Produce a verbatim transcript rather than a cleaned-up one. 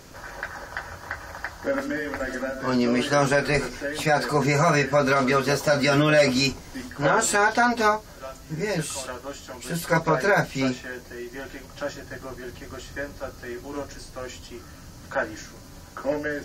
Oni myślą, że tych świadków Jehowy podrobią ze stadionu Legii. No, szatan to, wiesz, wszystko potrafi. W czasie, tej wielkiej, w czasie tego wielkiego święta, tej uroczystości w Kaliszu.